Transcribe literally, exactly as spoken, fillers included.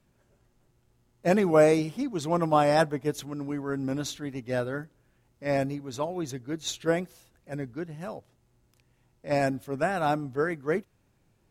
Anyway, he was one of my advocates when we were in ministry together, and he was always a good strength and a good help. And for that, I'm very grateful.